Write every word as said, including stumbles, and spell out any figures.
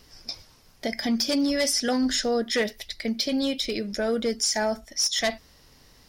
The continuous longshore drift continued to erode South Stretton.